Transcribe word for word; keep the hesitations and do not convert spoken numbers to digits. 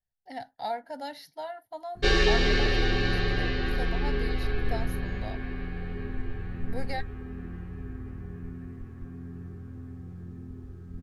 Eee, arkadaşlar falan arkadaşlık ilişkilerimizde daha değişikti aslında. Böyle ger